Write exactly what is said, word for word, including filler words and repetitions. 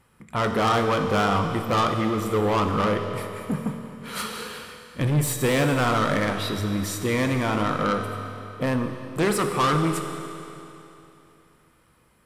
Our guy went down. He thought he was the one, right? And he's standing on our ashes, and he's standing on our earth. And there's a part of me